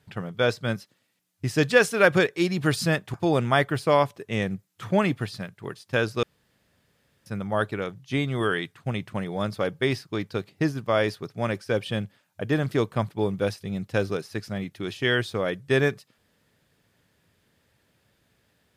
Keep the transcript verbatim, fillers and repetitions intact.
term investments. He suggested I put eighty percent to Apple and Microsoft and twenty percent towards Tesla. It's in the market of January twenty twenty-one. So I basically took his advice with one exception. I didn't feel comfortable investing in Tesla at six ninety-two a share, so I didn't.